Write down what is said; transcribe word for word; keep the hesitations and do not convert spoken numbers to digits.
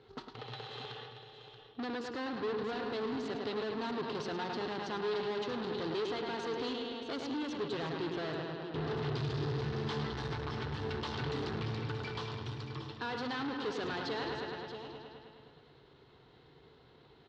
નમસ્કાર. બુધવાર પહેલી સપ્ટેમ્બરના મુખ્ય સમાચાર આપ સાંભળી રહ્યા છો નીતલ દેસાઈ પાસેથી એસબીએસ ગુજરાતી પર. આજના મુખ્ય સમાચાર.